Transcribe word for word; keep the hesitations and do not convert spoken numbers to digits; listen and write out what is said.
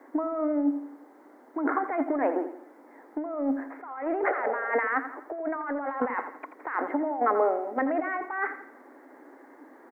มึงมึงเข้าใจกูหน่อยดิมึงสอนที่ผ่านมานะกูนอนเวลาแบบสามชั่วโมงอะมึงมันไม่ได้ปะ